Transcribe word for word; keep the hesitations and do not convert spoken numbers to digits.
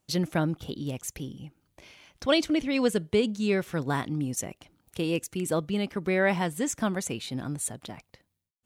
From K E X P. twenty twenty-three was a big year for Latin music. K E X P's Albina Cabrera has this conversation on the subject.